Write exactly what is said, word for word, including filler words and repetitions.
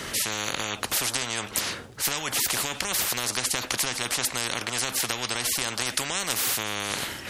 к обсуждению садоводческих вопросов. У нас в гостях председатель общественной организации «Садоводы России» Андрей Туманов.